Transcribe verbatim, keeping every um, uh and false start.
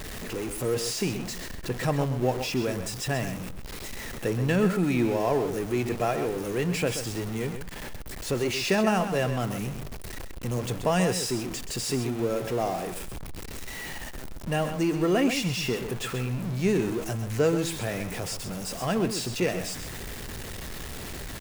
for a seat to come and watch you entertain. They know who you are, or they read about you, or they're interested in you, so they shell out their money in order to buy a seat to see you work live. Now, the relationship between you and those paying customers, I would suggest,